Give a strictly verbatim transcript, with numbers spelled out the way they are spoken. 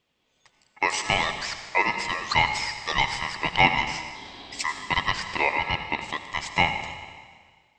Les fonts han utilitzats diverses vegades, sempre que es troben en perfecte estat.